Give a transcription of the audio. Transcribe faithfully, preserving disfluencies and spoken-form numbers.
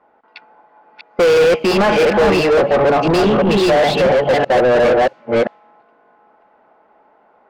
Tema es movido por unos mil millones de espectadores.